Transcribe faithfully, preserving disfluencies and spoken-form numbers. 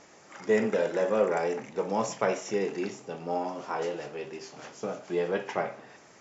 then the level right the more spicier it is the more higher level it is so we ever tried